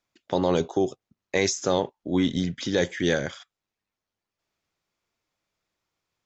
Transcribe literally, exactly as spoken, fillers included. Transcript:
pendant le court instant où il plie la cuiller.